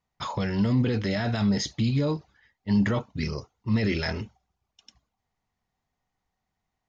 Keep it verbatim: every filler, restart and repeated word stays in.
bajo el nombre de Adam Spiegel en Rockville, Maryland.